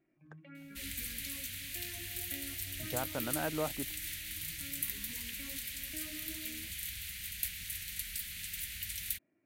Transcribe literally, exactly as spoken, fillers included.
انت عارفه ان انا قاعد لوحدي؟